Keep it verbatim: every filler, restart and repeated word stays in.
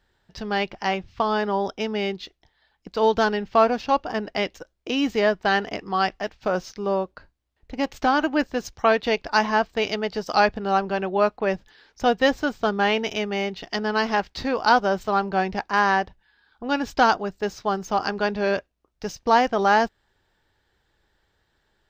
to make a final image. It's all done in Photoshop and it's easier than it might at first look. To get started with this project, I have the images open that I'm going to work with. So this is the main image, and then I have two others that I'm going to add. I'm going to start with this one, so I'm going to display the layer.